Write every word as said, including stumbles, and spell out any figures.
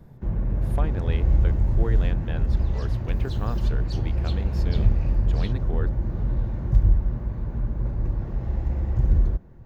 Finally, the Quarryland Men's Course Winter Concert will be coming soon. Join the course